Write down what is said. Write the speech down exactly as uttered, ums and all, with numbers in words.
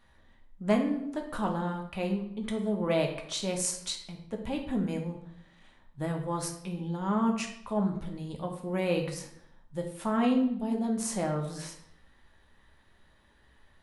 Then the collar came into the rag chest at the paper mill. There was a large company of rags, the fine by themselves.